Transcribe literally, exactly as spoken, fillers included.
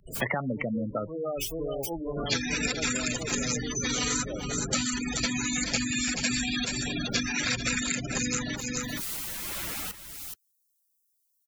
كمل كمل انت